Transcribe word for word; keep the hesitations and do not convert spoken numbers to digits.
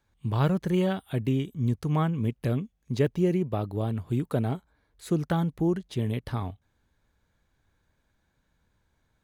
ᱵᱷᱟᱨᱚᱛ ᱨᱮᱭᱟᱜ ᱟᱹᱰᱤ ᱧᱩᱛᱩᱢᱟᱱ ᱢᱤᱫᱴᱟᱝ ᱡᱟᱹᱛᱤᱭᱟᱹᱨᱤ ᱵᱟᱜᱽᱣᱟᱱ ᱦᱩᱭᱩᱜ ᱠᱟᱱᱟ ᱥᱩᱞᱛᱟᱱᱯᱩᱨ ᱪᱮᱬᱮ ᱴᱷᱟᱣ ᱾